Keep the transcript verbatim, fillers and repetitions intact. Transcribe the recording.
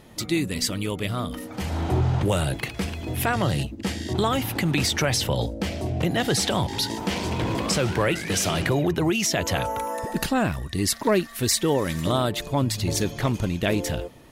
to do this on your behalf. Work, family, life can be stressful. It never stops. So break the cycle with the Reset app. The cloud is great for storing large quantities of company data.